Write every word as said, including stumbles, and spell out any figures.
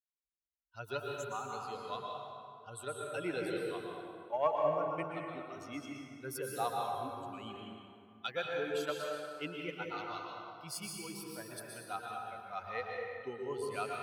حضرت عثمان رضی اللہ عنہ، حضرت علی رضی اللہ عنہ اور عمر بن عبدالعزیز رضی اللہ عنہ اجمعین۔ اگر کوئی شخص ان کے علاوہ کسی کو اس فہرست میں داخل کرتا ہے تو وہ زیادہ